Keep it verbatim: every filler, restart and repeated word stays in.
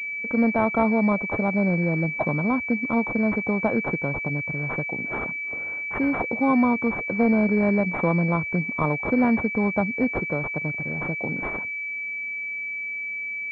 kaksikymmentä alkaa huomautuksella veneilijälle Suomenlahti aluksi lensituulta yksitoista metriä sekunnissa. Siis huomautus veneilijöille Suomenlahti aluksi länsituulta yksitoista metriä sekunnissa.